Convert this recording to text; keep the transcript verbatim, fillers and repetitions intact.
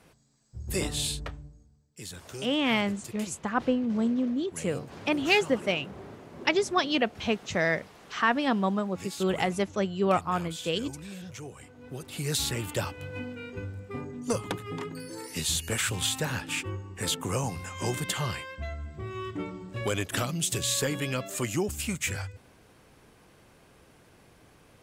This is a good and you're stopping when you need to. And here's the thing. I just want you to picture having a moment with your food as if like you are on a date. Enjoy what he has saved up. Look, his special stash has grown over time. When it comes to saving up for your future,